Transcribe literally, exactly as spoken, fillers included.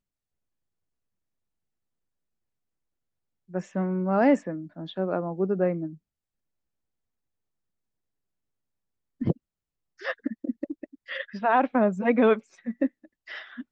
بس مواسم فمش هبقى موجودة دايما. مش عارفة ازاي جاوبت.